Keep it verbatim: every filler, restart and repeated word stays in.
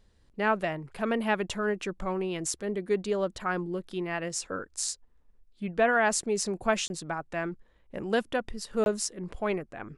Now then, come and have a turn at your pony and spend a good deal of time looking at his hurts. You'd better ask me some questions about them, and lift up his hooves and point at them.